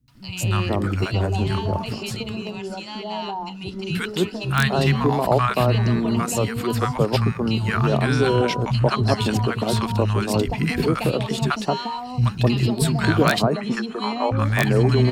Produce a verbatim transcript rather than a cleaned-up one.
Genau, ich will ein Thema aufgreifen, was ihr vor zwei Wochen schon hier angesprochen habt, nämlich dass Microsoft ein neues D P A veröffentlicht hat und in diesem Zuge erreichen mich jetzt auch Meldungen,